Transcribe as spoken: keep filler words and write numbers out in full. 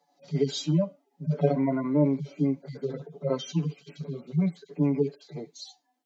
creació de permanentment finca de recuperació d'ofici dels vins que tingui els trets.